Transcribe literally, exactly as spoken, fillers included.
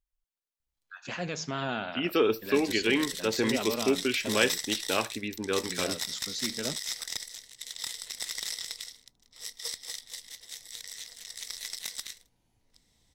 في حاجة اسمها Dieser ist so gering, dass er mikroskopisch meist nicht nachgewiesen werden kann.